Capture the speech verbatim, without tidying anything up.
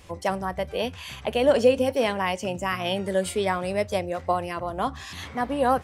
ပြောင်းသွားတတ်တယ်အကယ်လို့အရေးသေးပြန်ရောက်လာတဲ့အချိန်ကျရင်ဒီလိုရွှေရောင်လေးပဲပြန်ပြီးတော့ပေါ်နေရပါတော့เนาะနောက်ပြီးတော့